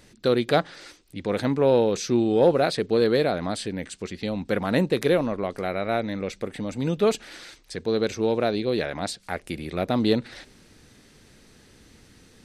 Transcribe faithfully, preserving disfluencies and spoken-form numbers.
histórica. Y, por ejemplo, su obra se puede ver, además, en exposición permanente, creo, nos lo aclararán en los próximos minutos. Se puede ver su obra, digo, y además adquirirla también